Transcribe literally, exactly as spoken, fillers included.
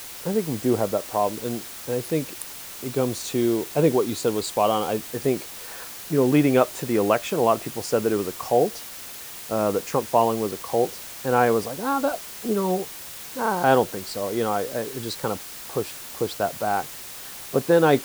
I think we do have that problem, and, and I think it comes to, I think what you said was spot on. I, I think, you know, leading up to the election, a lot of people said that it was a cult, uh, that Trump following was a cult, and I was like, ah, that, you know, ah, I don't think so. You know, I, I just kind of pushed pushed that back. But then I,